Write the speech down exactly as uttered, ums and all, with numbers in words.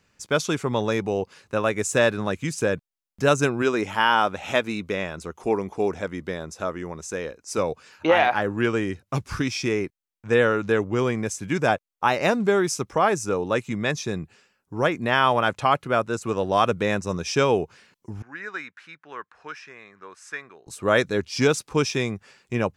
especially from a label that, like I said, and like you said, doesn't really have heavy bands or quote unquote heavy bands, however you want to say it. So yeah. I, I really appreciate their their willingness to do that. I am very surprised, though, like you mentioned, right now, and I've talked about this with a lot of bands on the show, really people are pushing those singles, right? They're just pushing, you know,